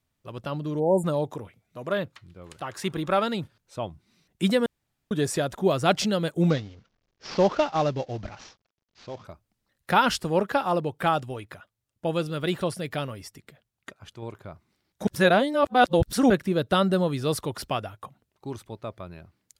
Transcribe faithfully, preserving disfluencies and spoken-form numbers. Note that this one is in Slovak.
Lebo tam budú rôzne okruhy. Dobre? Dobre. Tak si pripravený? Som. Ideme na desiatku a začíname umením. Socha alebo obraz? Socha. ká štyri alebo ká dva? Povedzme v rýchlostnej kanoistike. ká štyri. Kurz respektíve tandemový zoskok s padákom. Kurz potápania.